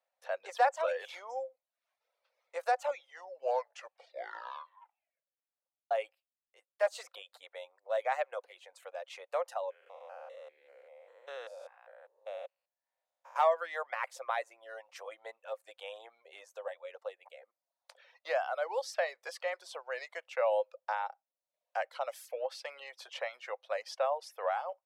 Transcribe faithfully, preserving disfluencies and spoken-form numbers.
tendons. If that's how you, if that's how you want to play, like, that's just gatekeeping. Like, I have no patience for that shit. Don't tell them. However, you're maximizing your enjoyment of the game is the right way to play the game. Yeah, and I will say, this game does a really good job at at kind of forcing you to change your playstyles throughout.